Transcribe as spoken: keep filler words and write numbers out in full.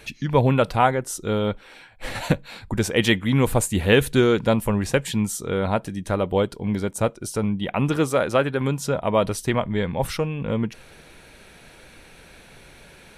über hundert Targets, äh, gut, dass A J Green nur fast die Hälfte dann von Receptions äh, hatte, die Tyler Boyd umgesetzt hat, ist dann die andere Seite der Münze, aber das Thema hatten wir im Off schon äh, mit